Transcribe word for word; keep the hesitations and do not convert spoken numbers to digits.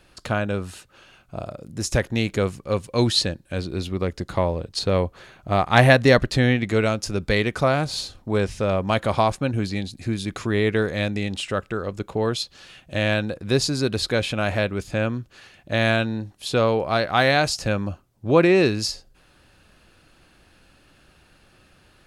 kind of uh, this technique of of O S I N T, as as we like to call it. So uh, I had the opportunity to go down to the beta class with uh, Micah Hoffman, who's the who's the creator and the instructor of the course, and this is a discussion I had with him. And so I, I asked him, what is